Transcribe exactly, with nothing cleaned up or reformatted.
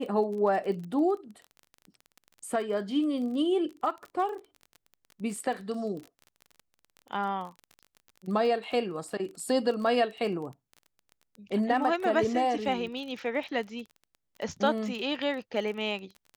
هو الدود صيادين النيل اكتر بيستخدموه، اه المية الحلوة، صي- صيد المية الحلوة. انما المهم بس انت الكاليماري فاهميني في الرحلة دي مم. اصطادتي ايه غير الكاليماري؟